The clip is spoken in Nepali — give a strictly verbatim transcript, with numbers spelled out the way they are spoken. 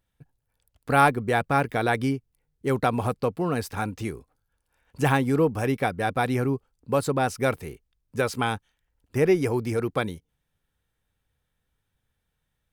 प्राग व्यापारका लागि एउटा महत्त्वपूर्ण स्थान थियो, जहाँ युरोपभरिका व्यापारीहरू बसोबास गर्थे, जसमा धेरै यहुदीहरू पनि।